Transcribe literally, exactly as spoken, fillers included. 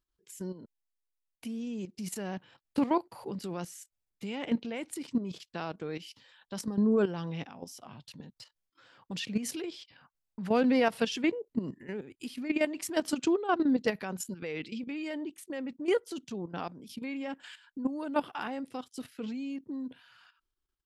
die, dieser Druck und sowas, der entlädt sich nicht dadurch, dass man nur lange ausatmet. Und schließlich wollen wir ja verschwinden. Ich will ja nichts mehr zu tun haben mit der ganzen Welt. Ich will ja nichts mehr mit mir zu tun haben. Ich will ja nur noch einfach zufrieden